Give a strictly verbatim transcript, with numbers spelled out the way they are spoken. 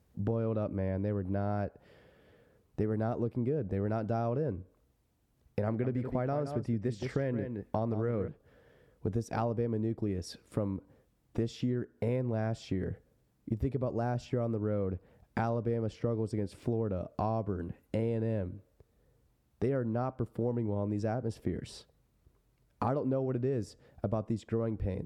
boiled up, man. They were not, they were not looking good. They were not dialed in. And I'm going to be quite honest with you, this trend on the road with this Alabama nucleus from this year and last year, you think about last year on the road, Alabama struggles against Florida, Auburn, A and M. They are not performing well in these atmospheres. I don't know what it is about these growing pains.